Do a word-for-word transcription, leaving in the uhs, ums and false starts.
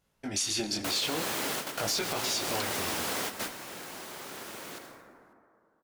Mes sixièmes émissions, un seul participant était libre.